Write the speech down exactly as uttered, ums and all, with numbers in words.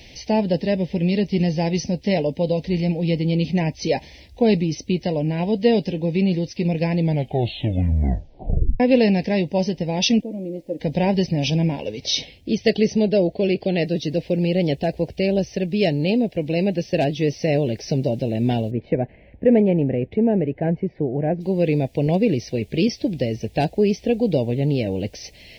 Stav da treba formirati nezavisno telo pod okriljem Ujedinjenih nacija, koje bi ispitalo navode o trgovini ljudskim organima na Kosovu. Pravila je na kraju posete Vašingtonu ministarka pravde Snežana Malović. Istakli smo da ukoliko ne dođe do formiranja takvog tela, Srbija nema problema da sarađuje sa Euleksom, dodala je Malovićeva. Prema njenim rečima, Amerikanci su u razgovorima ponovili svoj pristup da je za takvu istragu dovoljan i Euleks.